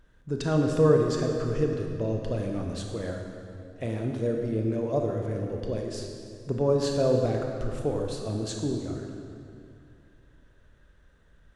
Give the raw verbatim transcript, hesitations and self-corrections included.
The town authorities had prohibited ball playing on the square, and there being no other available place, the boys fell back perforce on the schoolyard.